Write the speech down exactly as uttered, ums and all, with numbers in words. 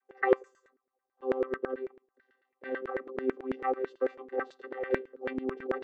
Hello everybody, and I believe we have a special guest today. When you would you like